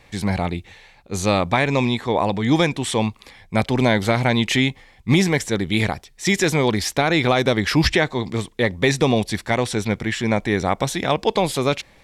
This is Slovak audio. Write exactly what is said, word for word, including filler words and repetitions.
či sme hrali s Bayernom Mníchov alebo Juventusom na turnajoch v zahraničí, my sme chceli vyhrať. Síce sme boli v starých lajdavých šušťákoch, jak bezdomovci v karose sme prišli na tie zápasy, ale potom sa začali